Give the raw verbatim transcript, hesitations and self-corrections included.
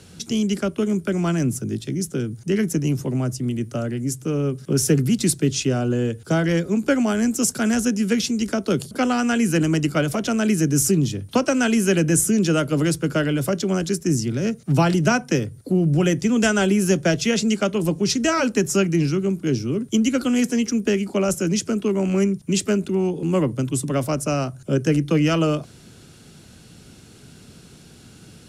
niște indicatori în permanență. Deci există direcție de informații militare, există servicii speciale care în permanență scanează diversi indicatori. Ca la analizele medicale, face analize de sânge. Toate analizele de sânge, dacă vreți, pe care le facem în aceste zile, validate cu buletinul de analize pe aceiași indicatori făcut și de alte țări din jur împrejur, indică că nu este niciun pericol astăzi nici pentru români, nici pentru, mă rog, pentru suprafața teritorială